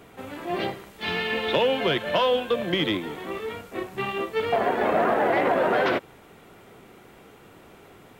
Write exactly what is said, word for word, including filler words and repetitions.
So they called a meeting.